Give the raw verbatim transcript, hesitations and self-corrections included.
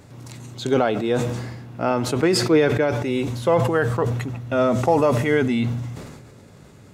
It's a good idea. Um, so basically I've got the software uh, pulled up here, the